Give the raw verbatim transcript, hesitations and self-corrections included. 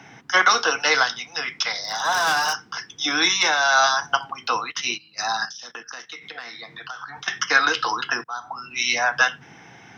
Cái đối tượng đây là những người trẻ dưới uh, năm mươi tuổi thì uh, sẽ được uh, chích cái này, và người ta khuyến khích cái lứa tuổi từ ba mươi uh, đến